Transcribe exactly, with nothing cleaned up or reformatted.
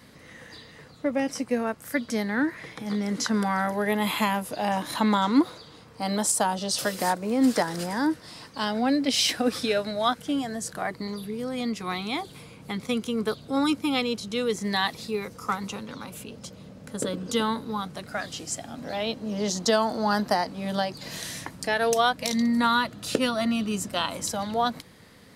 We're about to go up for dinner, and then tomorrow we're going to have a hammam and massages for Gabi and Danya. I wanted to show you, I'm walking in this garden, really enjoying it, and thinking the only thing I need to do is not hear a crunch under my feet, because I don't want the crunchy sound, right? You just don't want that. You're like, gotta walk and not kill any of these guys. So I'm walking.